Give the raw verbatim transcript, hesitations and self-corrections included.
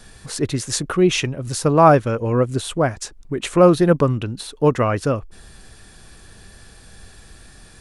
It is the secretion of the saliva or of the sweat, which flows in abundance or dries up.